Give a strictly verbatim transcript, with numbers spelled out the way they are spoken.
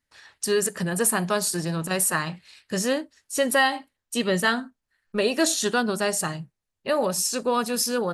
就是可能这三段时间都在塞，可是现在基本上每一个时段都在塞。因为我试过，就是我